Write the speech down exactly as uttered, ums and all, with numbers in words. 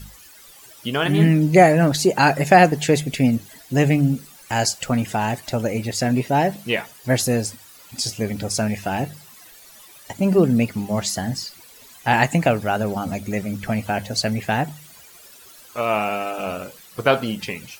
You know what I mean? Mm, yeah, no, see, I, if I had the choice between living as twenty-five till the age of seventy-five yeah. versus just living till seventy-five, I think it would make more sense. I, I think I would rather want like living twenty-five till seventy-five. Uh, without the change.